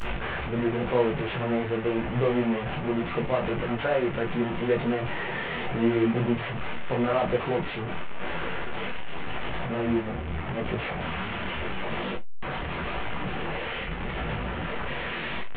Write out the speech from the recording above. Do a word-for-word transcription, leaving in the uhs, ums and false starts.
демобілізовувати, що вони до війни будуть копати траншеї, так і як ми, і будуть помирати хлопці на війну. От і все.